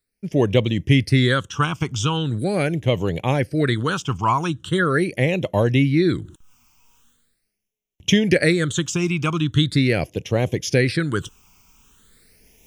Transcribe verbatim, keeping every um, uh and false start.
For W P T F Traffic Zone one, covering I forty west of Raleigh, Cary, and R D U. Tune to A M six eighty W P T F, the traffic station with